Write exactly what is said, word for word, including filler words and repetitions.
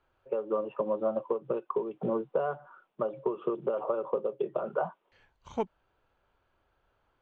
که از دانش آموزان خود به کووید نوزده مجبور شد درهای خود را ببندند. خب